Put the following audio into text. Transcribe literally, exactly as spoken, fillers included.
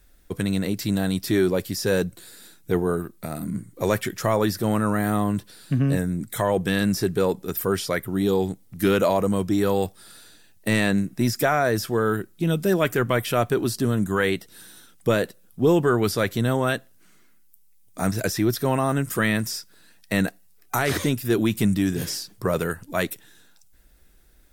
Opening in eighteen ninety-two, like you said, there were um, electric trolleys going around, mm-hmm. and Carl Benz had built the first like real good automobile. And these guys were, you know, they liked their bike shop. It was doing great. But Wilbur was like, you know what? I'm, I see what's going on in France, and I think that we can do this, brother. Like,